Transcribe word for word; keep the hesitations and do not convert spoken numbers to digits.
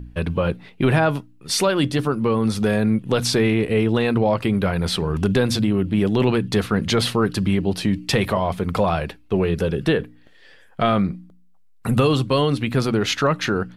but it would have slightly different bones than, let's say, a land-walking dinosaur. The density would be a little bit different just for it to be able to take off and glide the way that it did. Um, those bones, because of their structure,